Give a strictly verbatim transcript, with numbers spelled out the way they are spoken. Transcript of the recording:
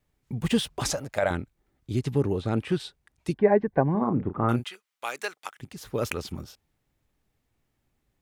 بہٕ چھس پسند کران ییٚتہ بہٕ روزان چھس تکیاز تمام دکان چھ پیدل پکنٕکس فٲصلس منٛز۔